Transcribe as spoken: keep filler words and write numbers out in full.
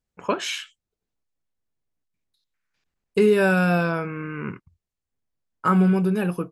proche. Et euh, à un moment donné, elle, re-